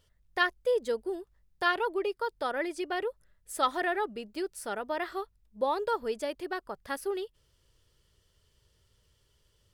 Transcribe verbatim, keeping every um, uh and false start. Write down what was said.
ତାତି ଯୋଗୁଁ ତାରଗୁଡ଼ିକ ତରଳିଯିବାରୁ ସହରର ବିଦ୍ୟୁତ୍ ସରବରାହ ବନ୍ଦ ହୋଇଯାଇଥିବା କଥା ଶୁଣି